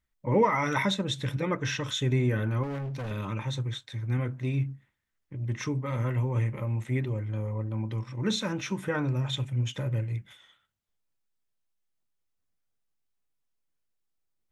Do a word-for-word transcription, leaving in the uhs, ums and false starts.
وهو على حسب استخدامك الشخصي ليه، يعني هو انت على حسب استخدامك ليه بتشوف بقى هل هو هيبقى مفيد ولا ولا مضر، ولسه هنشوف يعني اللي هيحصل في المستقبل ايه.